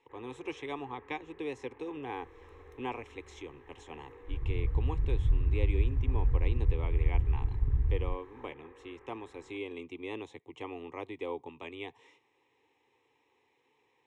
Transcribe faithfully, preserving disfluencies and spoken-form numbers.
Cuando nosotros llegamos acá, yo te voy a hacer toda una, una reflexión personal. Y que como esto es un diario íntimo, por ahí no te va a agregar nada. Pero bueno, si estamos así en la intimidad, nos escuchamos un rato y te hago compañía.